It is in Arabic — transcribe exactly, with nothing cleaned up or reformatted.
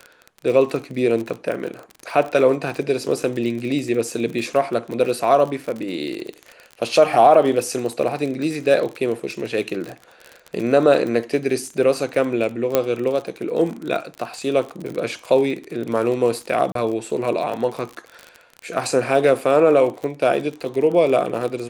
دي غلطة كبيرة انت بتعملها. حتى لو انت هتدرس مثلا بالانجليزي بس اللي بيشرح لك مدرس عربي فبي فالشرح عربي بس المصطلحات انجليزي، ده اوكي مفيهوش مشاكل ده. انما انك تدرس دراسة كاملة بلغة غير لغتك الام لا، تحصيلك مبيبقاش قوي، المعلومة واستيعابها ووصولها لأعماقك مش احسن حاجة. فانا لو كنت اعيد التجربة لا، انا هدرس